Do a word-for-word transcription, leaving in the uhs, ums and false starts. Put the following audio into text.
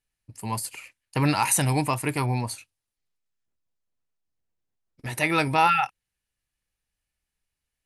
في مصر. طب ان احسن هجوم في افريقيا هجوم مصر. محتاج لك بقى.